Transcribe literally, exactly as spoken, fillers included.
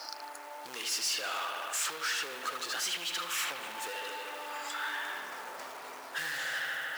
nächstes Jahr vorstellen konnte, dass ich mich darauf freuen werde.